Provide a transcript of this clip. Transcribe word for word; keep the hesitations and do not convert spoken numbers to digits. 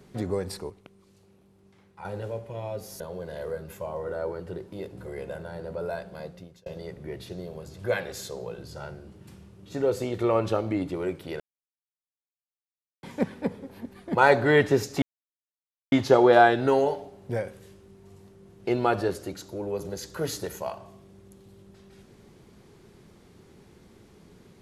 Did you go in school? I never passed. And when I ran forward, I went to the eighth grade, and I never liked my teacher in eighth grade. Her name was Granny Souls, and she just eat lunch and beat you with a cane. My greatest te teacher where I know yeah. in Majestic School was Miss Christopher.